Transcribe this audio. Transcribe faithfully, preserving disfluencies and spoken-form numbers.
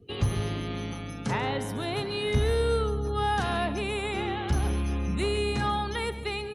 as when you